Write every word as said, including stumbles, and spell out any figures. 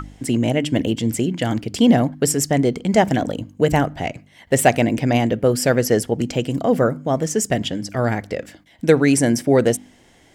Management Agency, John Catino, was suspended indefinitely without pay. The second in command of both services will be taking over while the suspensions are active. The reasons for this